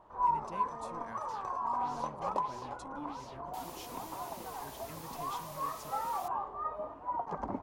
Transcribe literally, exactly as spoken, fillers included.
and a day or two after, he was invited by them to eat a barbecue chicken, which invitation he accepted.